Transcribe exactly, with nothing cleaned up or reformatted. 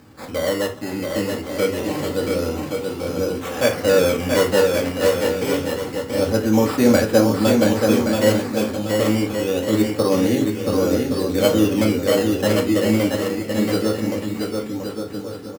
لعلكم هذا الموسم عتاو الموسم الإلكتروني الإلكتروني